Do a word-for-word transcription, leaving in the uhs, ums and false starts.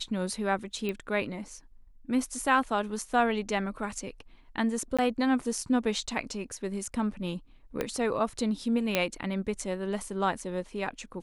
professionals who have achieved greatness. Mister Southard was thoroughly democratic and displayed none of the snobbish tactics with his company, which so often humiliate and embitter the lesser lights of a theatrical